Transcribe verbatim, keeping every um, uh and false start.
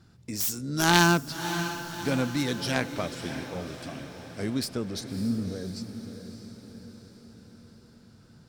is not going to be a jackpot for you all the time. I always tell the student,